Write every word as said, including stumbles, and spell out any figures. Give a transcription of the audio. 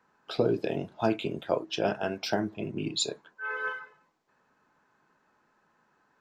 clothing, hiking culture, and tramping music.